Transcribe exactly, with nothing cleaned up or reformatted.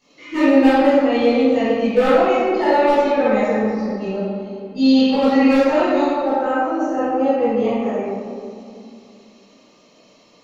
Una pesadilla en Insanity. Yo lo había escuchado algo así, pero me hace mucho sentido. Y como te digo, he estado yo tratando de estar muy al pendiente de